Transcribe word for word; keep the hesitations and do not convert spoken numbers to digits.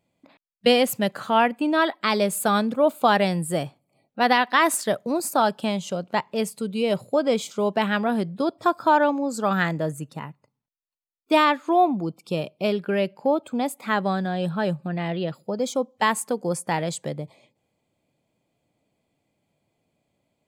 به اسم کاردینال الساندرو فارنزه و در قصر اون ساکن شد و استودیوی خودش رو به همراه دو تا کارآموز راه اندازی کرد. در روم بود که ال گریکو تونست توانایی‌های هنری خودش رو بسط و گسترش بده.